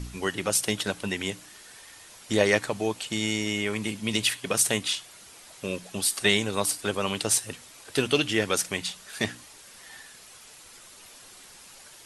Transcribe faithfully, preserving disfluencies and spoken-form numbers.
engordei bastante na pandemia. E aí acabou que eu ide- me identifiquei bastante com, com os treinos. Nossa, tô levando muito a sério. Eu treino todo dia, basicamente.